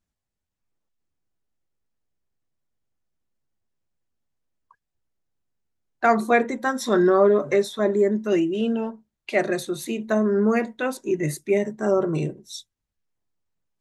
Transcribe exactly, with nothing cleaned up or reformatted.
Tan fuerte y tan sonoro es su aliento divino que resucita muertos y despierta dormidos.